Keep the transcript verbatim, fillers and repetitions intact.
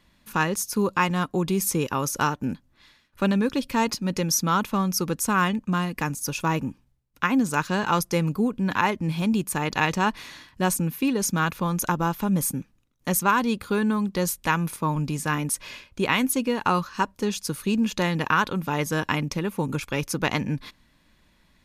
falls zu einer Odyssee ausarten. Von der Möglichkeit, mit dem Smartphone zu bezahlen, mal ganz zu schweigen. Eine Sache aus dem guten alten Handy-Zeitalter lassen viele Smartphones aber vermissen. Es war die Krönung des Dumbphone-Designs, die einzige auch haptisch zufriedenstellende Art und Weise, ein Telefongespräch zu beenden.